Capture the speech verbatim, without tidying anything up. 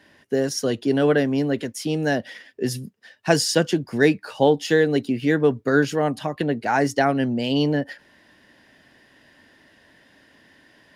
this, like, you know what I mean? Like a team that is has such a great culture, and like you hear about Bergeron talking to guys down in Maine.